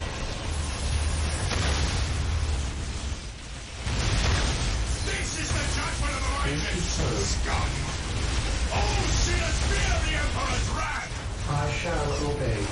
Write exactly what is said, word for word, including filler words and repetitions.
This is the judgment of the righteous, scum! All sinners fear the Emperor's wrath! I shall obey.